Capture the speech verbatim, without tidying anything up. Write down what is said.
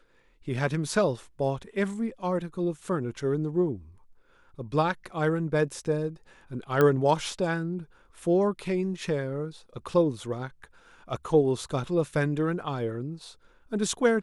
He had himself bought every article of furniture in the room, a black iron bedstead, an iron washstand, four cane chairs, a clothes rack, a coal scuttle, a fender and irons, and a square